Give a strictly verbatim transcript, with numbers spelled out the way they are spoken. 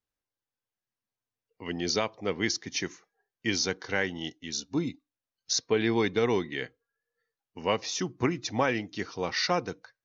Внезапно выскочив из-за крайней избы с полевой дороги, во всю прыть маленьких лошадок